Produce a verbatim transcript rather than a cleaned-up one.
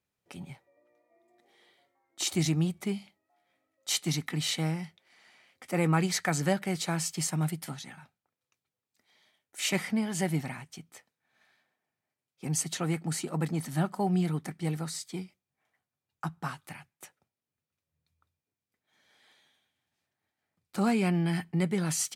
kyně. Čtyři mýty, čtyři klišé, které malířka z velké části sama vytvořila. Všechny lze vyvrátit. Jen se člověk musí obrnit velkou mírou trpělivosti a pátrat. To jen nebyla